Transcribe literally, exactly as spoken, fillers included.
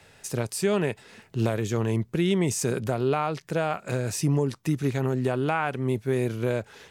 la regione in primis, dall'altra eh, si moltiplicano gli allarmi per